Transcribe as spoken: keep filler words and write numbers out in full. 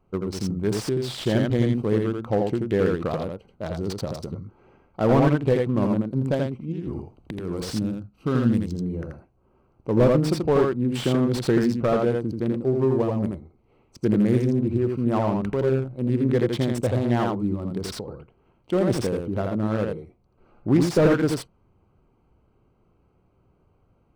There was some viscous, champagne-flavored cultured dairy product, as is custom. I wanted to take a moment and thank you, dear listener, for earning in the air. The love and support you've shown this crazy project has been overwhelming. It's been amazing to hear from y'all on Twitter and even get a chance to hang out with you on Discord. Join us there if you haven't already. We started this